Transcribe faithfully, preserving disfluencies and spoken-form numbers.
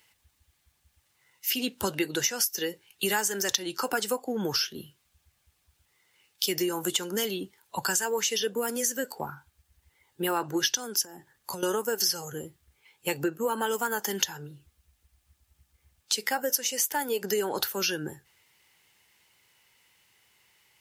Filip podbiegł do siostry i razem zaczęli kopać wokół muszli. Kiedy ją wyciągnęli, okazało się, że była niezwykła. Miała błyszczące, kolorowe wzory, jakby była malowana tęczami. Ciekawe, co się stanie, gdy ją otworzymy.